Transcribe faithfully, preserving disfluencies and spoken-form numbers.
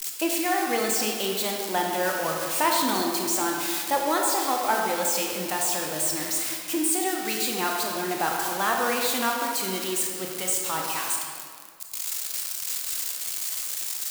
If you're a real estate agent, lender, or professional in Tucson that wants to help our real estate investor listeners, consider reaching out to learn about collaboration opportunities with this podcast.